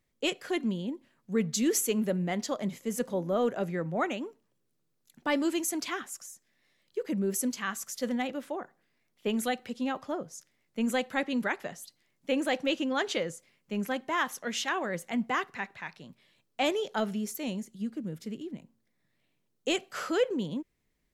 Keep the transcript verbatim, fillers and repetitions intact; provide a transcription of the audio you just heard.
It could mean reducing the mental and physical load of your morning by moving some tasks. You could move some tasks to the night before. Things like picking out clothes, things like prepping breakfast, things like making lunches, things like baths or showers and backpack packing. Any of these things you could move to the evening. It could mean